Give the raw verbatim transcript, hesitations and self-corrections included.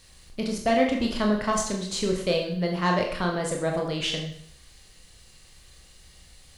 It is better to become accustomed to a thing than have it come as a revelation.